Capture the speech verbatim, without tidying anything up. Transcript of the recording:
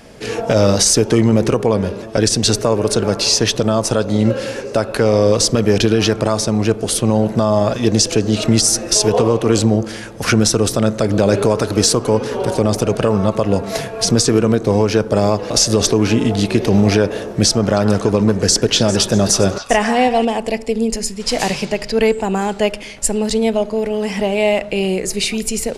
světovými metropolemi. A když jsem se stal v roce dva tisíce čtrnáct radním, tak jsme věřili, že Praha se může posunout na jedny z předních míst světového turismu. Ovšem se dostane tak daleko a tak vysoko, tak to nás tedy opravdu nenapadlo. Jsme si vědomi toho, že Praha si zaslouží i díky tomu, že my jsme bráni jako velmi bezpečná destinace. Praha je velmi atraktivní, co se týče architektury, památek. Samozřejmě velkou roli hraje i zvyšující se